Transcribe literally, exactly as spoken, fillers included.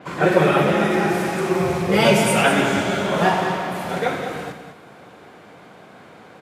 اركب العربية ماشي. لا